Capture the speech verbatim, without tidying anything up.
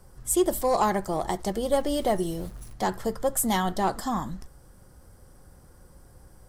See the full article at w w w dot quickbooks now dot com.